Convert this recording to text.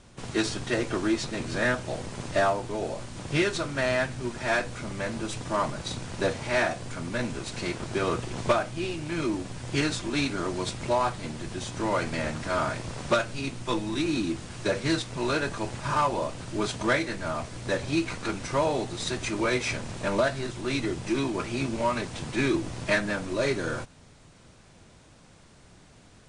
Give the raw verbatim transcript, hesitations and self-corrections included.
is to take a recent example, Al Gore. He is a man who had tremendous promise, that had tremendous capability, but he knew his leader was plotting to destroy mankind. But he believed that his political power was great enough that he could control the situation and let his leader do what he wanted to do, and then later